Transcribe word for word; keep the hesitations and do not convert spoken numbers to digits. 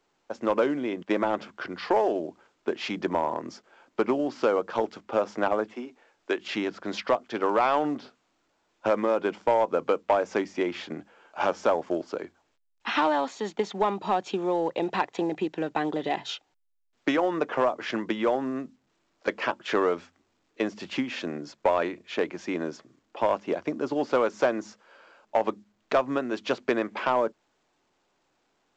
That's not only the amount of control that she demands, but also a cult of personality that she has constructed around her murdered father, but by association herself also. How else is this one-party rule impacting the people of Bangladesh? Beyond the corruption, beyond the capture of institutions by Sheikh Hasina's party, I think there's also a sense of a government that's just been empowered